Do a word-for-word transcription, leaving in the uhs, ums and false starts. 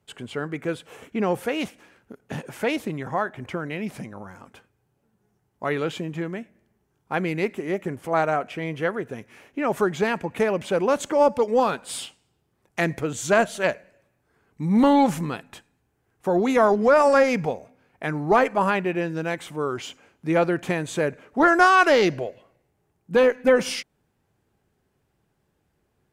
is concerned, because, you know, faith, faith in your heart can turn anything around. Are you listening to me? I mean, it, it can flat out change everything. You know, for example, Caleb said, let's go up at once and possess it. Movement. For we are well able. And right behind it in the next verse, the other ten said, we're not able. There, there's